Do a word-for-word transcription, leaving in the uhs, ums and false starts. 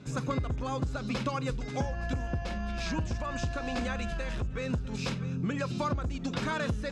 Quando aplaudes a vitória do outro, juntos vamos caminhar e ter rebentos. Melhor forma de educar é ser